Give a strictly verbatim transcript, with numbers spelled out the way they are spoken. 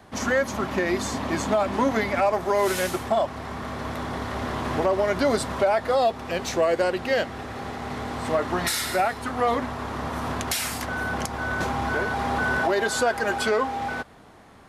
Transfer case is not moving out of road and into pump. What I want to do is back up and try that again. So I bring it back to road. Okay. Wait a second or two.